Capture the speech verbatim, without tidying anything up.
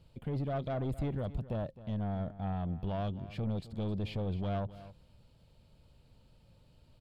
Crazy Dog Audio Theater. I'll put that in our um, blog show notes to go with the show as well.